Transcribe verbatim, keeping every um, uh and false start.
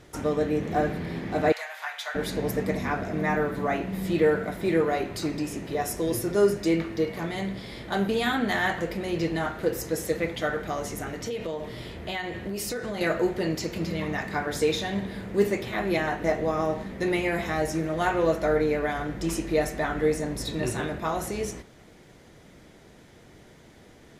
possibility of, of identifying charter schools that could have a matter of right feeder, a feeder right to D C P S schools. So those did did come in. Um, beyond that, the committee did not put specific charter policies on the table, and we certainly are open to continuing that conversation with the caveat that while the mayor has unilateral authority around D C P S boundaries and student assignment mm-hmm. policies,